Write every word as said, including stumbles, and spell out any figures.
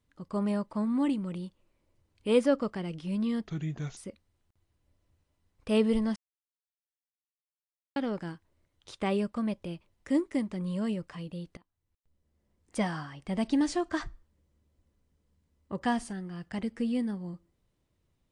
お米をこんもり盛り、冷蔵庫から牛乳を取り出す。テーブルの太郎が期待を込めてくんくんと匂いを嗅いでいた。じゃあいただきましょうか。お母さんが明るく言うのを